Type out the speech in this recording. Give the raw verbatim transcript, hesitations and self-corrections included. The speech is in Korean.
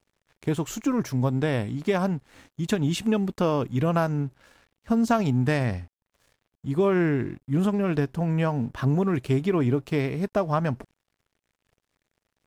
계속 수주를 준 건데 이게 한 이천이십 년부터 일어난 현상인데 이걸 윤석열 대통령 방문을 계기로 이렇게 했다고 하면